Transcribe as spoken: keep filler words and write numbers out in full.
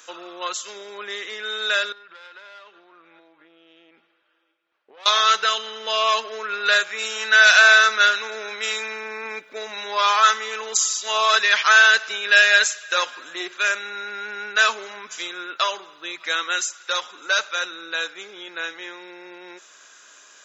الرسول إلا البلاغ المبين وعد الله الذين آمنوا منكم وعملوا الصالحات ليستخلفنهم في الأرض كما استخلف الذين من